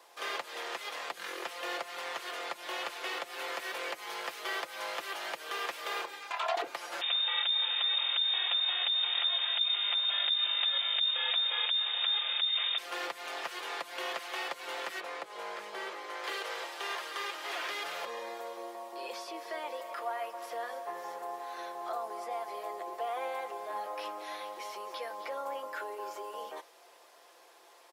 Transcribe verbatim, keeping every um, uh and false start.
Always having bad luck. You think you're going crazy.